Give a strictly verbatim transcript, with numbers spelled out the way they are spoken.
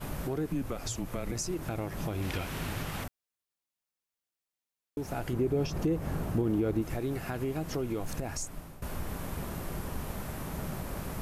مورد بحث و بررسی قرار خواهیم داد. فیلسوف عقیده داشت که بنیادی ترین حقیقت را یافته است.